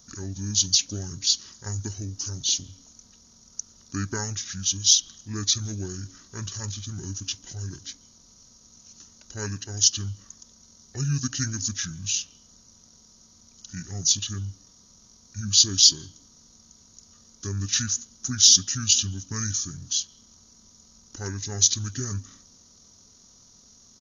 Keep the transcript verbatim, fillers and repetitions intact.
elders and scribes, and the whole council. They bound Jesus, led him away, and handed him over to Pilate. Pilate asked him, "Are you the king of the Jews?" He answered him, "You say so." Then the chief priests accused him of many things. Pilate asked him again,